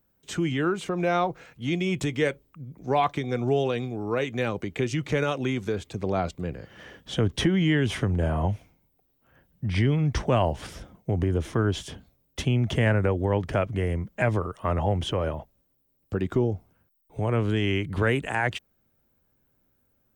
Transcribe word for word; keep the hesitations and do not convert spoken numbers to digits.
two years from now, you need to get rocking and rolling right now because you cannot leave this to the last minute. So two years from now, June twelfth will be the first Team Canada World Cup game ever on home soil. Pretty cool. One of the great actions